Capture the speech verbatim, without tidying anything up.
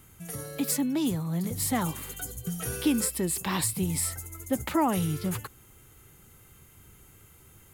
It's a meal in itself. Ginster's pasties, the pride of